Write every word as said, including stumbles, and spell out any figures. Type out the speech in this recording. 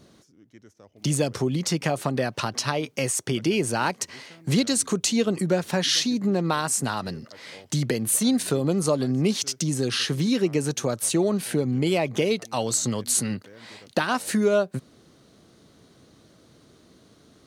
Dieser Politiker von der Partei S P D sagt, wir diskutieren über verschiedene Maßnahmen. Die Benzinfirmen sollen nicht diese schwierige Situation für mehr Geld ausnutzen. Dafür